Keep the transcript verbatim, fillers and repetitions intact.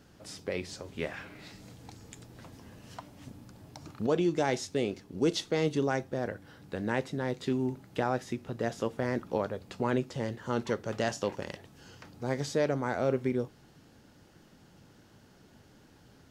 space, so yeah. What do you guys think? Which fan do you like better? The nineteen ninety-two Galaxy Pedestal fan or the twenty ten Hunter Pedestal fan? Like I said in my other video,